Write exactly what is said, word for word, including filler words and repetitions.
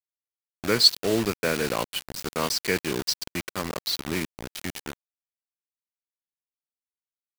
Lest all the valid options in our schedules become obsolete in the future.